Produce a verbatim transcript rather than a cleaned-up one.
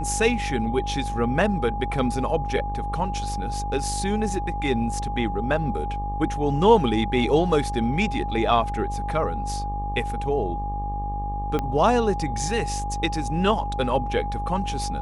sensation which is remembered becomes an object of consciousness as soon as it begins to be remembered, which will normally be almost immediately after its occurrence, if at all. But while it exists, it is not an object of consciousness.